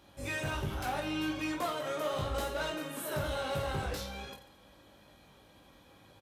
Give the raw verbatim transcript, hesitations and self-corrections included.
قلبي مرة ما بنساش.